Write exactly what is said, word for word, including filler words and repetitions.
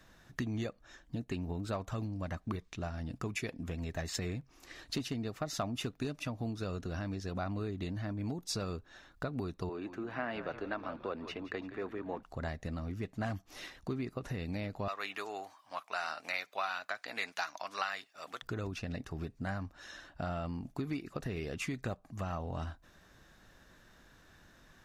kinh nghiệm, những tình huống giao thông và đặc biệt là những câu chuyện về nghề tài xế. Chương trình được phát sóng trực tiếp trong khung giờ từ hai mươi giờ ba mươi đến hai mươi mốt giờ các buổi tối thứ hai và thứ năm hàng tuần trên kênh vê o vê một của Đài Tiếng nói Việt Nam. Quý vị có thể nghe qua radio hoặc là nghe qua các cái nền tảng online ở bất cứ đâu trên lãnh thổ Việt Nam. À, quý vị có thể truy cập vào